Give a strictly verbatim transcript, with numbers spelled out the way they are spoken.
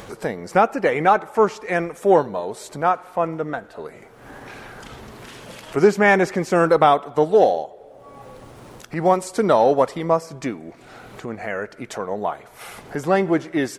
things. Not today, not first and foremost, not fundamentally. For this man is concerned about the law. He wants to know what he must do to inherit eternal life. His language is